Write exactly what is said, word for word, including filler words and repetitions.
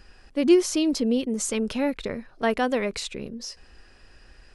They do seem to meet in the same character, like other extremes.